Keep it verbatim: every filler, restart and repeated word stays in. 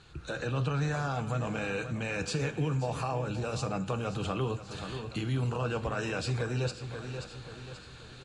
El otro día, bueno, me, me eché un mojado el día de San Antonio a tu salud y vi un rollo por allí, así que diles...